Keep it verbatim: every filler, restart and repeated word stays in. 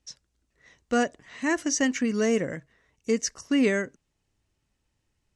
But half a century later, it's clear